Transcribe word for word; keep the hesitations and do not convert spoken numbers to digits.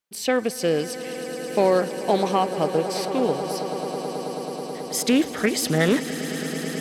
Services for Omaha Public Schools. Steve Priestman